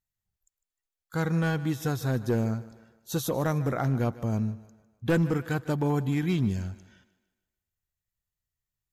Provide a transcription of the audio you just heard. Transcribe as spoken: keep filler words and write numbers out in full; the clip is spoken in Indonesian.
Karena bisa saja seseorang beranggapan dan berkata bahwa dirinya